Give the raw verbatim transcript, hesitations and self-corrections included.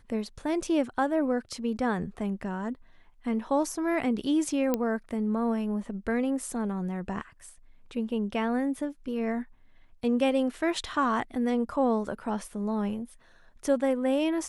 There's plenty of other work to be done, thank God, and wholesomer and easier work than mowing with a burning sun on their backs, drinking gallons of beer, and getting first hot and then cold across the loins, till they lay in a